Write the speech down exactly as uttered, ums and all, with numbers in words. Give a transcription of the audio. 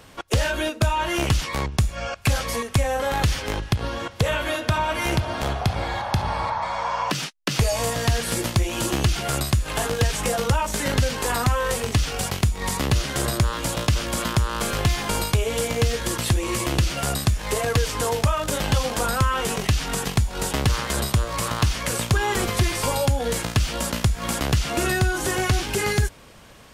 Everybody come together. Everybody dance with me and let's get lost in the night. In between, there is no wrong and no right. 'Cause when it takes hold,